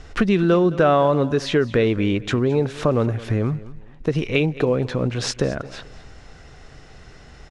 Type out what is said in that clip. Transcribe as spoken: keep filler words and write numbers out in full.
pretty low down on this here baby to ring in fun on him that he ain't going to understand.